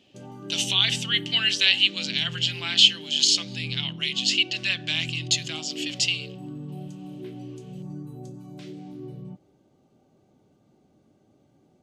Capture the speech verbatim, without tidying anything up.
The five three-pointers that he was averaging last year was just something outrageous. He did that back in two thousand fifteen.